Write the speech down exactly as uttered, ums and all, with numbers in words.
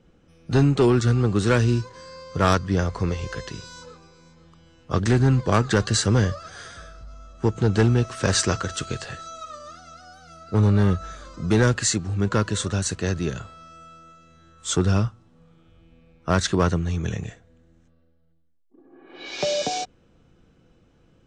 दिन तो उलझन में गुजरा ही, रात भी आंखों में ही कटी। अगले दिन पार्क जाते समय वो अपने दिल में एक फैसला कर चुके थे। उन्होंने बिना किसी भूमिका के सुधा से कह दिया, सुधा, आज के बाद हम नहीं मिलेंगे।